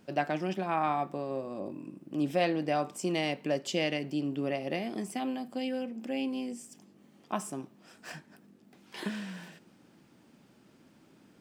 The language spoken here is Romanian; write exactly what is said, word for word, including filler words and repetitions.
Dacă ajungi la uh, nivelul de a obține plăcere din durere, înseamnă că your brain is awesome.